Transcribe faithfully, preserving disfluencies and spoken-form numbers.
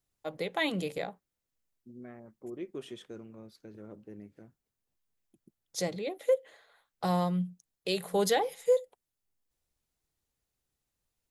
अब दे पाएंगे क्या? मैं पूरी कोशिश करूंगा उसका जवाब देने का। चलिए फिर। अम एक हो जाए फिर।